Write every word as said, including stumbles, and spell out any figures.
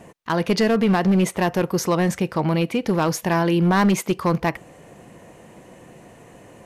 Ale keďže robím administrátorku slovenskej komunity tu v Austrálii, mám istý kontakt